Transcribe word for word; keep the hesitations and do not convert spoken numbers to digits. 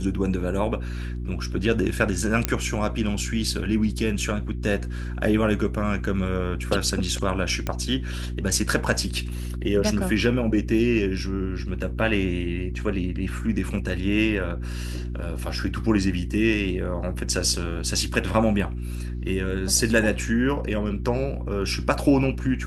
de douane de Valorbe. Donc je peux dire des, faire des incursions rapides en Suisse les week-ends sur un coup de tête, aller voir les copains comme euh, tu vois le samedi soir là je suis parti. Et ben c'est très pratique. Et euh, je me fais jamais embêter. Je je me tape pas les tu vois les, les flux des frontaliers. Enfin euh, euh, je fais tout pour les éviter. Et euh, en fait ça se, ça s'y prête vraiment bien. Et euh, c'est de la nature et en même temps euh, je suis pas trop non plus. Tu